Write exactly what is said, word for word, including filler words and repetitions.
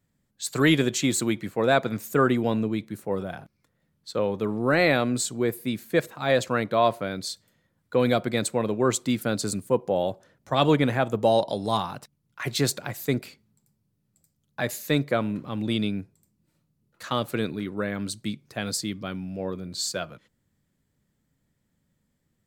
It's three to the Chiefs the week before that, but then thirty-one the week before that. So the Rams, with the fifth highest ranked offense, going up against one of the worst defenses in football, probably going to have the ball a lot. I just, I think, I think I'm, I'm leaning confidently Rams beat Tennessee by more than seven.